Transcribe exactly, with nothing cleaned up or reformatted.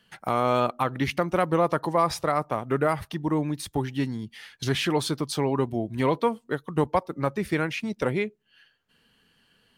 A když tam teda byla taková ztráta, dodávky budou mít zpoždění, řešilo se to celou dobu, mělo to jako dopad na ty finanční trhy?